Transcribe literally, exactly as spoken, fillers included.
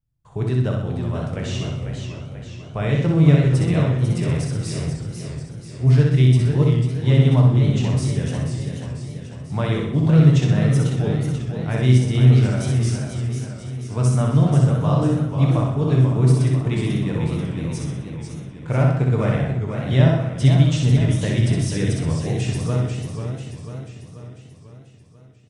ходит до полного отвращения. Поэтому я потерял интерес ко всему. Уже третий год я не могу ничем себя занять. Мое утро начинается в полдень, а весь день уже расписан. В основном это баллы и походы в гости к привилегированным лицам. Кратко говоря, я типичный представитель светского общества,